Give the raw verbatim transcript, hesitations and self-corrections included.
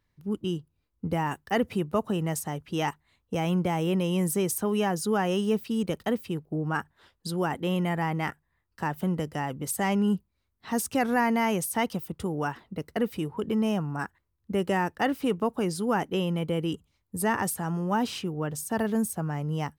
buɗe da ƙarfe bakwai na safiya, yayin da yanayin zai sauya zuwa yayyafi da ƙarfe goma zuwa ɗaya na rana, kafin daga bisani hasken rana ya sake fitowa da ƙarfe huɗu na yamma. Daga ƙarfe bakwai zuwa ɗaya na dare, za a samu washewar sararin samaniya.